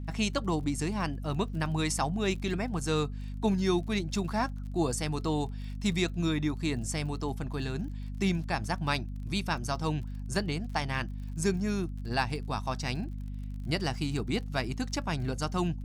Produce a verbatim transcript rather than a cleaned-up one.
khi tốc độ bị giới hạn ở mức năm mươi đến sáu mươi ki lô mét một giờ cùng nhiều quy định chung khác của xe mô tô, thì việc người điều khiển xe mô tô phân khối lớn tìm cảm giác mạnh, vi phạm giao thông dẫn đến tai nạn dường như là hệ quả khó tránh. Nhất là khi hiểu biết và ý thức chấp hành luật giao thông